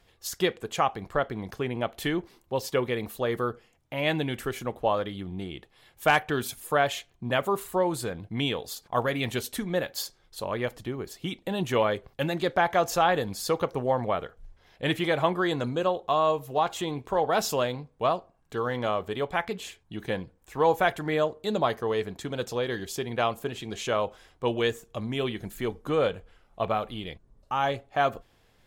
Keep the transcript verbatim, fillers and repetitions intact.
Skip the chopping, prepping, and cleaning up too, while still getting flavor and the nutritional quality you need. Factor's fresh, never frozen meals are ready in just two minutes. So all you have to do is heat and enjoy, and then get back outside and soak up the warm weather. And if you get hungry in the middle of watching pro wrestling, well, during a video package, you can throw a Factor meal in the microwave, and two minutes later, you're sitting down finishing the show, but with a meal you can feel good about eating. I have